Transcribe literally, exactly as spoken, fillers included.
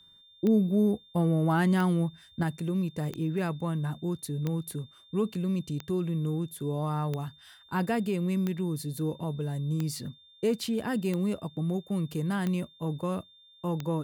ugwu ọwụwa anyanwụ na kilomita iri abụọ na otu n'otu ruo kilomita itoolu n'otu awa. Agaghị enwe mmiri ozuzo ọ bụla n'izu. Echi a ga-enwe okpomọkụ nke naanị ogo ogo